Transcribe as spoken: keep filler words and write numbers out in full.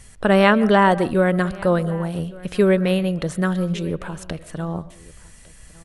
But I am glad that you are not going away, if your remaining does not injure your prospects at all.